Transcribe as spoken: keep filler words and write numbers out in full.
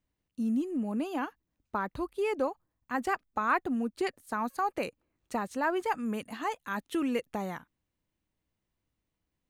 ᱤᱧᱤᱧ ᱢᱚᱱᱮᱭᱟ ᱯᱟᱴᱷᱚᱠᱤᱭᱟᱹ ᱫᱚ ᱟᱡᱟᱜ ᱯᱟᱴᱷ ᱢᱩᱪᱟᱹᱫ ᱥᱟᱶ ᱥᱟᱶᱛᱮ ᱪᱟᱪᱟᱞᱟᱣᱤᱡᱟᱜ ᱢᱮᱫᱦᱟᱭ ᱟᱹᱪᱩᱨ ᱞᱮᱫ ᱛᱟᱭᱟ ᱾